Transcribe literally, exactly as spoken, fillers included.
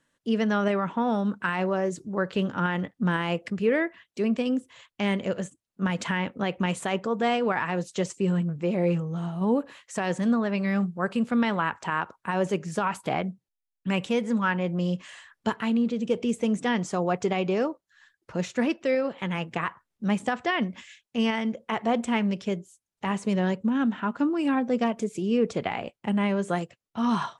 even though they were home, I was working on my computer, doing things. And it was my time, like my cycle day where I was just feeling very low. So I was in the living room working from my laptop. I was exhausted. My kids wanted me, but I needed to get these things done. So what did I do? Pushed right through and I got my stuff done. And at bedtime, the kids asked me, they're like, Mom, how come we hardly got to see you today? And I was like, oh,